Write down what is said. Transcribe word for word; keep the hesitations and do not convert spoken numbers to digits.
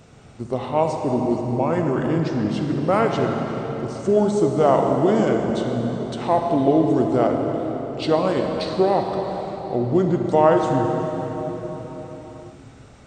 to the hospital with minor injuries. You can imagine the force of that wind to topple over that giant truck. A wind advisory